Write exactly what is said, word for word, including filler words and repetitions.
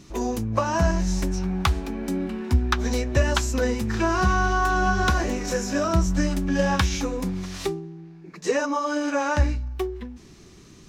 упасть в небесный край, где звезды пляшут, где мой рай.